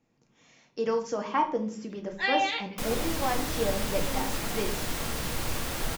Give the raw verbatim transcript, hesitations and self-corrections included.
It also happens to be the first and only one here that does this.